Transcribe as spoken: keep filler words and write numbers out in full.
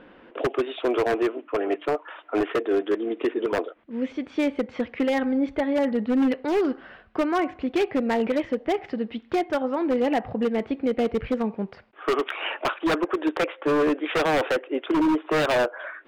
proposition de rendez-vous pour les médecins, on essaie de, de limiter ces demandes. Vous citiez cette circulaire ministérielle de deux mille onze. Comment expliquer que malgré ce texte, depuis quatorze ans déjà, la problématique n'ait pas été prise en compte ? Parce qu'il y a beaucoup de textes différents en fait, et tous les ministères